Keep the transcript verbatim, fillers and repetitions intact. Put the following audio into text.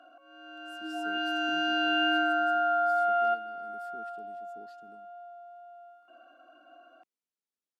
Sich selbst in die Augen zu fassen, ist für Helena eine fürchterliche Vorstellung.